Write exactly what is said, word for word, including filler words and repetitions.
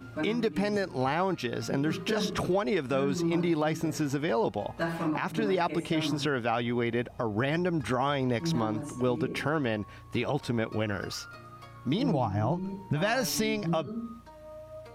independent lounges, and there's just twenty of those indie licenses available. After the applications are evaluated, a random drawing next month will determine the ultimate winners. Meanwhile, Nevada's seeing a